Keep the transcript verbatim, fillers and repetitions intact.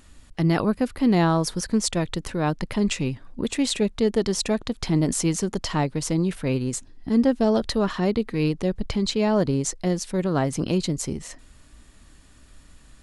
A network of canals was constructed throughout the country, which restricted the destructive tendencies of the Tigris and Euphrates and developed to a high degree their potentialities as fertilizing agencies.